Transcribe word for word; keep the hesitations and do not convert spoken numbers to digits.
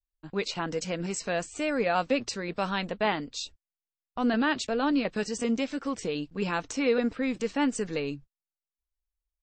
which handed him his first Serie A victory behind the bench. On the match, Bologna put us in difficulty. We have to improve defensively.